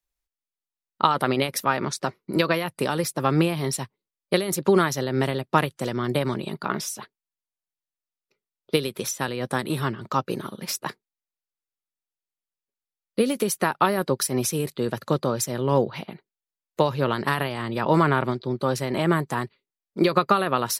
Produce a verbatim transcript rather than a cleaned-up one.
Aatamin ex-vaimosta, joka jätti alistavan miehensä ja lensi Punaiselle merelle parittelemaan demonien kanssa. Lilithissä oli jotain ihanan kapinallista. Lilithistä ajatukseni siirtyivät kotoiseen Louheen, Pohjolan äreään ja oman arvon tuntoiseen emäntään, joka Kalevalassa